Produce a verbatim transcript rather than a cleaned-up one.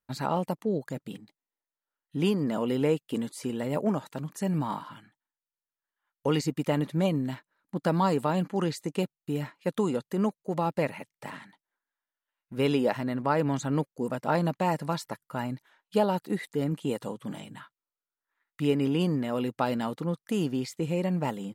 alta puukepin. Linne oli leikkinyt sillä ja unohtanut sen maahan. Olisi pitänyt mennä, mutta Mai vain puristi keppiä ja tuijotti nukkuvaa perhettään. Veli ja hänen vaimonsa nukkuivat aina päät vastakkain, jalat yhteen kietoutuneina. Pieni Linne oli painautunut tiiviisti heidän väliinsä.